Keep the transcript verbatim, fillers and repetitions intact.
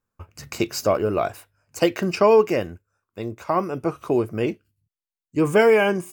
to kickstart your life. Take control again. Then come and book a call with me. Your very own